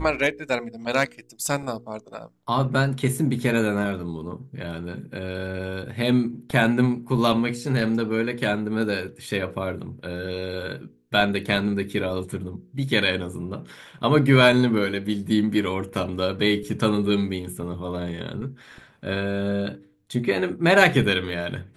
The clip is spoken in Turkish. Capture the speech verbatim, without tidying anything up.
Ben reddeder miydim? Merak ettim. Sen ne yapardın abi? Abi ben kesin bir kere denerdim bunu. Yani eee, hem kendim kullanmak için hem de böyle kendime de şey yapardım. Eee, ben de kendim de kiralatırdım. Bir kere en azından. Ama güvenli böyle bildiğim bir ortamda. Belki tanıdığım bir insana falan yani. Eee, çünkü hani merak ederim yani.